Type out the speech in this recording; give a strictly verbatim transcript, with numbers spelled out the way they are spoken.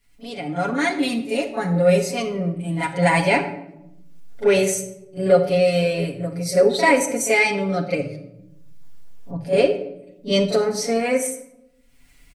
Mira, normalmente cuando es en, en la playa, pues lo que, lo que se usa es que sea en un hotel, ¿ok? Y entonces